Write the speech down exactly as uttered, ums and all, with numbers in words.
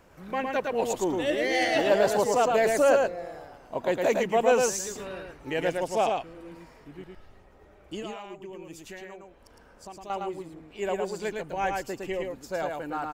Mantap bosku. Yeah, that's what's up. That's it. Okay, thank you, brothers. Yeah, that's what's up. You know how we do on this channel? Sometimes we, you know, we just let the vibes take care of itself and not